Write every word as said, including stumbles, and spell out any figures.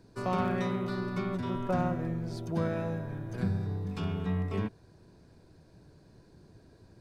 Find the valleys where